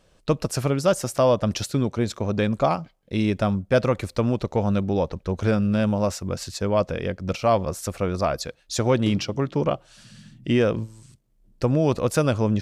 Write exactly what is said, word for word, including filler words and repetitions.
Тобто цифровізація стала там частиною українського ДНК, і там п'ять років тому такого не було. Тобто Україна не могла себе асоціювати як держава з цифровізацією. Сьогодні інша культура. І тому оце найголовніше.